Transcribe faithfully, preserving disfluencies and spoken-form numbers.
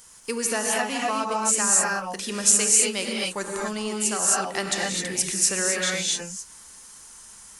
It was that heavy bobbing saddle that he must safely make before the pony itself would enter into his consideration.